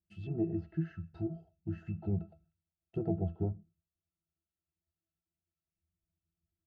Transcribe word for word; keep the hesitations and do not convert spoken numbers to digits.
Je me dis, mais est-ce que je suis pour ou je suis contre? Toi, t'en penses quoi?